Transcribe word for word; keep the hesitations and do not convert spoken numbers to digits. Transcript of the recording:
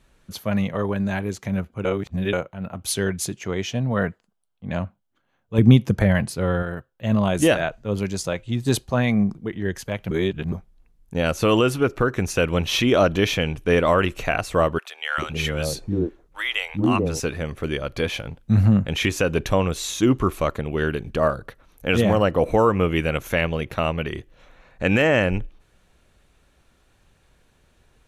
It's funny, or when that is kind of put out in an absurd situation where, you know, like Meet the Parents or Analyze yeah. That. Those are just like, he's just playing what you're expecting. And yeah, so Elizabeth Perkins said when she auditioned, they had already cast Robert De Niro, and she was reading opposite him for the audition. Mm-hmm. And she said the tone was super fucking weird and dark. And it's yeah. more like a horror movie than a family comedy. And then